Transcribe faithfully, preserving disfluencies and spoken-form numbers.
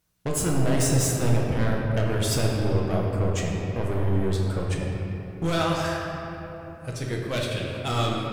What's the nicest thing a parent ever said to you about coaching over your years of coaching? Well, that's a good question. Um,